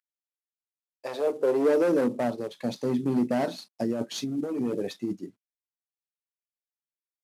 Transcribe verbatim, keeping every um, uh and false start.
És el període del pas dels castells militars a llocs símbol i de prestigi.